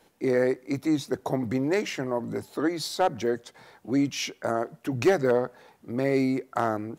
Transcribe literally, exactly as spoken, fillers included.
Uh, it is the combination of the three subjects which uh, together may um,